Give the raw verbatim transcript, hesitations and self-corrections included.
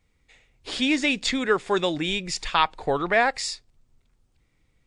He's a tutor for the league's top quarterbacks.